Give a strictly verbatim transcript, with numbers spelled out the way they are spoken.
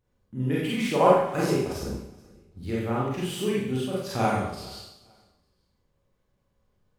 مےٚ چھ یہ شارٹ اصٕے پسند۔ یہ رنگ چھ سُے یس بہٕ ژھاران ٲسٕس۔